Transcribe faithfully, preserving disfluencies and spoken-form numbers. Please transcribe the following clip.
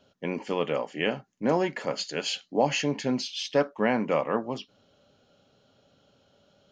In Philadelphia, Nellie Custis, Washington's step-granddaughter, was born.